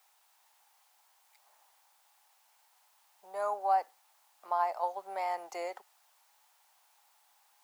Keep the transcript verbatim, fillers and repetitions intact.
Know what my old man did?